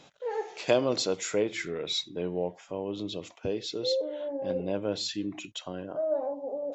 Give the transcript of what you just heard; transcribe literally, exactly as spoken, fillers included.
Camels are treacherous; they walk thousands of paces and never seem to tire.